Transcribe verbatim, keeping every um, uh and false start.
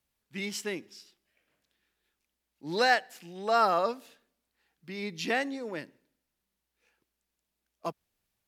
these things. Let love be genuine.